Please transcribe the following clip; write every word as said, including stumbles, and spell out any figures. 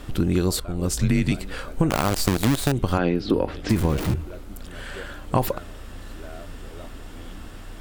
und ihres Hungers ledig und aßen süßen Brei, so oft sie wollten. Auf